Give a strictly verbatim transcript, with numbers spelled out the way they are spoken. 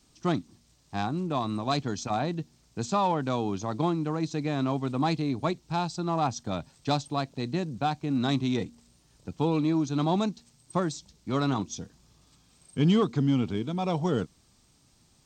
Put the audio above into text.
strength. And on the lighter side, the Sourdoughs are going to race again over the mighty White Pass in Alaska, just like they did back in ninety-eight. The full news in a moment. First, your announcer. In your community, no matter where